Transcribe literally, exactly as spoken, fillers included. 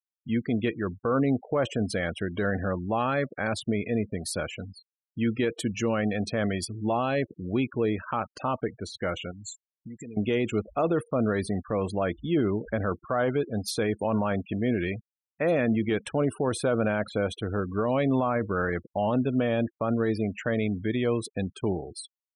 You can get your burning questions answered during her live Ask Me Anything sessions. You get to join in Tammy's live weekly hot topic discussions. You can engage with other fundraising pros like you in her private and safe online community. And you get twenty-four seven access to her growing library of on-demand fundraising training videos and tools.